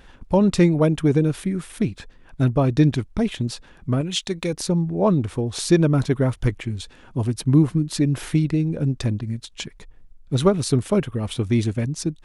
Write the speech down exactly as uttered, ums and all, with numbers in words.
Ponting went within a few feet, and by dint of patience managed to get some wonderful cinematograph pictures of its movements in feeding and tending its chick, as well as some photographs of these events at